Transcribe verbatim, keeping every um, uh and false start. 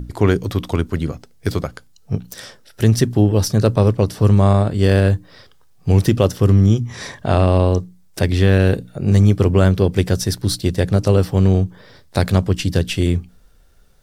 odkudkoliv podívat. Je to tak? V principu vlastně ta Power Platforma je multiplatformní, a, takže není problém tu aplikaci spustit jak na telefonu, tak na počítači.